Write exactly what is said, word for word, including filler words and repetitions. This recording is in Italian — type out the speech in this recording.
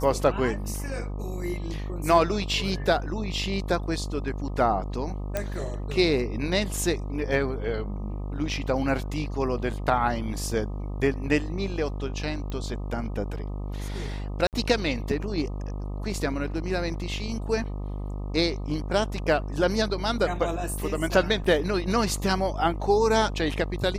Costa quello. O il no, lui cita, lui cita questo deputato che nel se, eh, eh, lui cita un articolo del Times del, del milleottocentosettantatré. Sì. Praticamente lui, qui stiamo nel duemilaventicinque e in pratica la mia domanda fondamentalmente è, noi, noi stiamo ancora, cioè il capitalismo